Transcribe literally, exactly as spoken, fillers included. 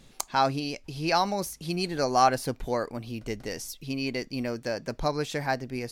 how he he almost he needed a lot of support when he did this. He needed, you know, the the publisher had to be a